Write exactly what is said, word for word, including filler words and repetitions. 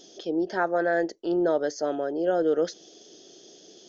که میتوانند این نابسامانی را درست